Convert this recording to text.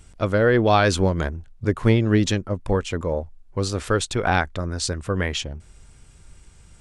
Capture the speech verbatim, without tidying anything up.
A very wise woman, the Queen Regent of Portugal, was the first to act on this information.